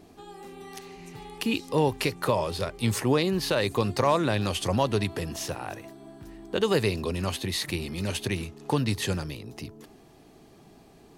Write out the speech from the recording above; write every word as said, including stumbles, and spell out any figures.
Chi o che cosa influenza e controlla il nostro modo di pensare? Da dove vengono i nostri schemi, i nostri condizionamenti?